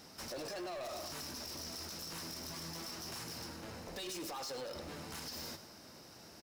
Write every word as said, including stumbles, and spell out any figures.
我们看到了悲剧发生了。